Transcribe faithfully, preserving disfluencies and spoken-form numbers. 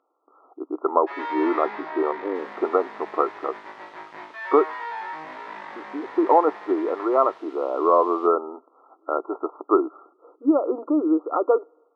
Is it a multi-view like you see on conventional postcards? But you see honesty and reality there rather than uh, just a spoof. Yeah, indeed. I don't